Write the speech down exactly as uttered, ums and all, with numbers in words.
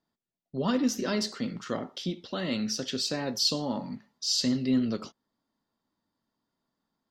Why does the ice cream truck keep playing such a sad song, Send in the Clowns?